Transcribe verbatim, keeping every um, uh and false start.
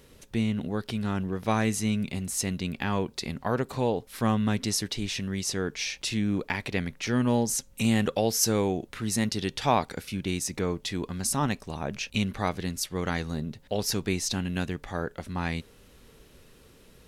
been working on revising and sending out an article from my dissertation research to academic journals, and also presented a talk a few days ago to a Masonic lodge in Providence, Rhode Island, also based on another part of my